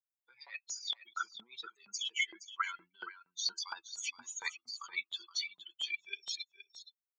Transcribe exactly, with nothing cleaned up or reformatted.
Perhaps because we have instituted round noons and five things fate to attend to first.